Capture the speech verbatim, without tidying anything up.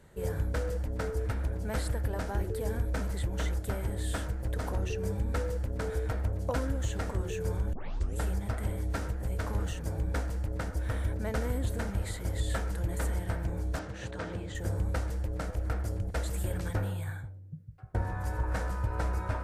Μέσα στα κλαμπάκια με τις μουσικές του κόσμου, όλος ο κόσμος γίνεται δικός μου. Με νέες δονήσεις τον εθέρα μου στολίζω στη Γερμανία.